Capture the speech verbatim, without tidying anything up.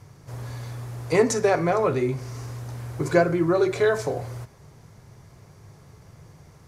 Into that melody, we've got to be really careful.